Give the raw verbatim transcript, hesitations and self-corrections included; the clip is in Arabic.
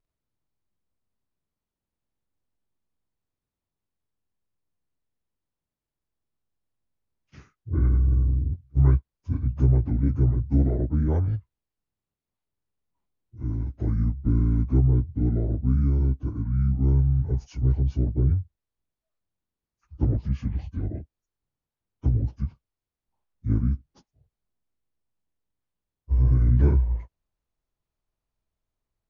آه، جامعة الجامعة الدولية، جامعة الدول العربية يعني. آه، طيب، آه، جامعة الدول العربية تقريبا ألف وتسعمية وخمسة وأربعين. انت ما قلتليش الاختيارات. انت ما قلتلي. يا ريت. آه، لا.